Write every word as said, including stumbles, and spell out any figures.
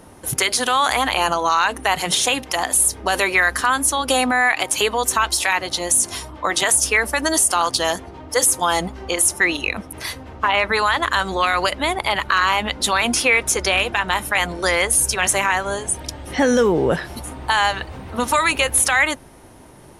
digital and analog, that have shaped us. Whether you're a console gamer, a tabletop strategist, or just here for the nostalgia, this one is for you. Hi, everyone. I'm Laura Whitman, and I'm joined here today by my friend Liz. Do you want to say hi, Liz? Hello. Um, before we get started,